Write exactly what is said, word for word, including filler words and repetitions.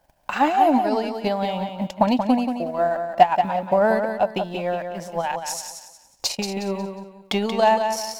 I am really feeling in twenty twenty-four that my word of the year is less. To do less,